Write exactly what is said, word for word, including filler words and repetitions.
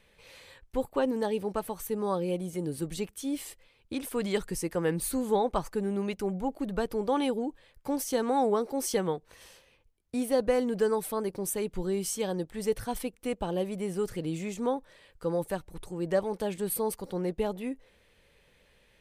Pourquoi nous n'arrivons pas forcément à réaliser nos objectifs ? Il faut dire que c'est quand même souvent parce que nous nous mettons beaucoup de bâtons dans les roues, consciemment ou inconsciemment. Isabelle nous donne enfin des conseils pour réussir à ne plus être affecté par l'avis des autres et les jugements, comment faire pour trouver davantage de sens quand on est perdu.